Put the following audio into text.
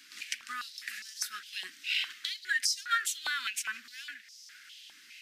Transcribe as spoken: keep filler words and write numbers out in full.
Bro, I might as well quit. I blew two months' allowance on ground.